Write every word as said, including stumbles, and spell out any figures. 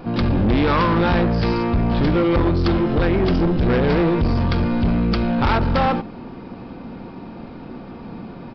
Neon lights to the lonesome plains and prairies. I thought